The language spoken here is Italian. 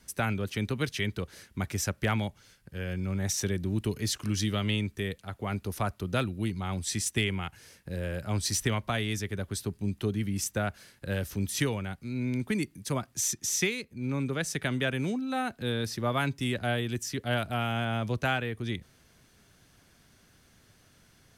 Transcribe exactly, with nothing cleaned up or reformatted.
stando al cento per cento, ma che sappiamo eh, non essere dovuto esclusivamente a quanto fatto da lui, ma a un sistema, eh, a un sistema paese che da questo punto di vista eh, funziona. Mm, quindi insomma, se, se non dovesse cambiare nulla, eh, si va avanti a, elezio- a, a votare così.